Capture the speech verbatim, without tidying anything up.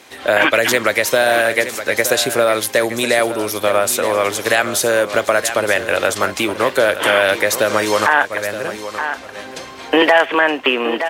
Eh, per exemple, aquesta, aquest, aquesta xifra dels deu mil euros o, de les, o dels grams eh, preparats per vendre, desmentiu, no?, que, que aquesta marihuana uh, per vendre? Uh, desmentim.